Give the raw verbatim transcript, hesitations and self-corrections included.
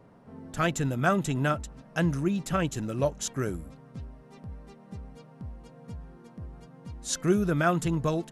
Tighten the mounting nut and retighten the lock screw. Screw the mounting bolt